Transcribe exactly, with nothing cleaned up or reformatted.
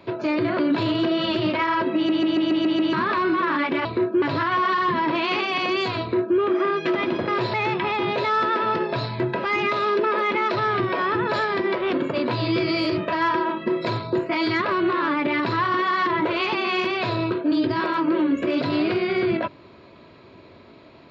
चलो मेरा भी हमारा महा है मोहब्बत का पहला पयामा रहा है से दिल का सलाम आ रहा है निगाहों से दिल